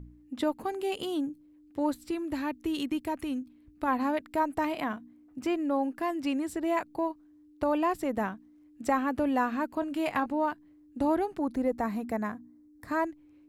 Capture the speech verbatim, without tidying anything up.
ᱡᱚᱠᱷᱚᱱ ᱜᱮ ᱤᱧ ᱯᱚᱥᱪᱤᱢ ᱫᱷᱟᱹᱨᱛᱤ ᱤᱫᱤ ᱠᱟᱛᱮᱧ ᱯᱟᱲᱦᱟᱣᱮᱫ ᱠᱟᱱ ᱛᱟᱦᱮᱸᱜᱼᱟ ᱡᱮ ᱱᱚᱝᱠᱟᱱ ᱡᱤᱱᱤᱥ ᱨᱮᱭᱟᱜ ᱠᱚ ᱛᱚᱞᱟᱥ ᱮᱫᱟ ᱡᱟᱦᱟᱸ ᱫᱚ ᱞᱟᱦᱟ ᱠᱷᱚᱱ ᱜᱮ ᱟᱵᱚᱣᱟᱜ ᱫᱷᱚᱨᱚᱢ ᱯᱩᱛᱷᱤ ᱨᱮ ᱛᱟᱦᱮᱸ ᱠᱟᱱᱟ, ᱠᱷᱟᱱ